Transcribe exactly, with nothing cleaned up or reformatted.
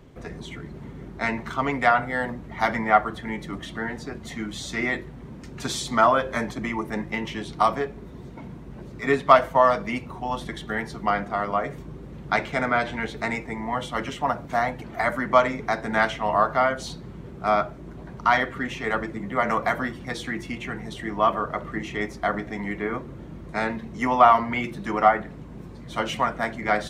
to history. And coming down here and having the opportunity to experience it, to see it, to smell it, and to be within inches of it, it is by far the coolest experience of my entire life. I can't imagine there's anything more, so I just want to thank everybody at the National Archives. Uh, I appreciate everything you do. I know every history teacher and history lover appreciates everything you do, and you allow me to do what I do. So I just want to thank you guys